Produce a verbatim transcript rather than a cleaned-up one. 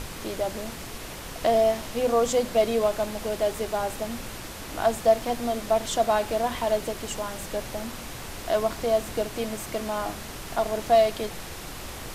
دەبوو هی ڕۆژێک بەری وەکەم گۆ دەزێبازم ئەس دەرکەتمە بەر شەباگەڕە حەرەزەکی شوانزگرتم وەختی ئەس گرتی مسکرمە غورفەیەکی